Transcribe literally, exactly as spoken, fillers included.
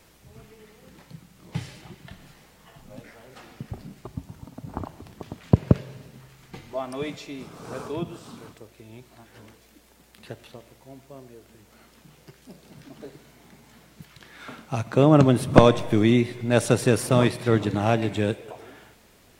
Boa noite a todos. Eu estou aqui, hein? Que é só para compor mesmo. A Câmara Municipal de Piuí, nessa sessão extraordinária de